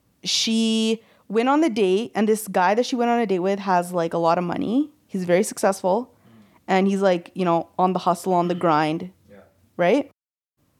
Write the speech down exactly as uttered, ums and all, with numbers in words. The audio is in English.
she went on the date, and this guy that she went on a date with has like a lot of money. He's very successful, and he's like, you know, on the hustle, on the grind, yeah. right?